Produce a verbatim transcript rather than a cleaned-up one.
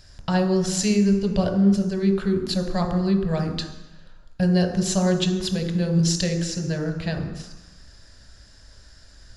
I will see that the buttons of the recruits are properly bright, and that the sergeants make no mistakes in their accounts.